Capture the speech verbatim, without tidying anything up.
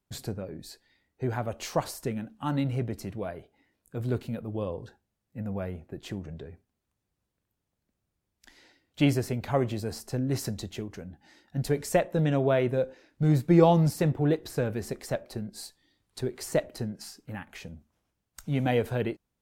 to those who have a trusting and uninhibited way of looking at the world in the way that children do. Jesus encourages us to listen to children and to accept them in a way that moves beyond simple lip service acceptance to acceptance in action. You may have heard it